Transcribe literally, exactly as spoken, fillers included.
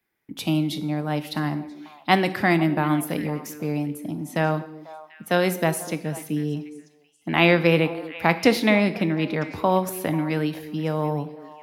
change in your lifetime and the current imbalance that you're experiencing. So it's always best to go see an Ayurvedic practitioner who can read your pulse and really feel